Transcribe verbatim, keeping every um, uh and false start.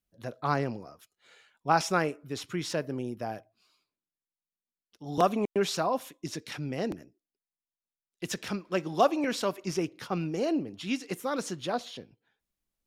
that I am loved. Last night, this priest said to me that loving yourself is a commandment. It's a com- like loving yourself is a commandment. Jesus, it's not a suggestion.